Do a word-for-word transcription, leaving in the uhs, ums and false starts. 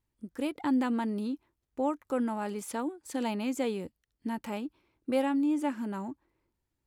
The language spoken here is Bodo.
ग्रेट आन्डामाननि पर्ट कर्नवालिसआव सोलायनाय जायो, नाथाय बेरामनि जाहोनाव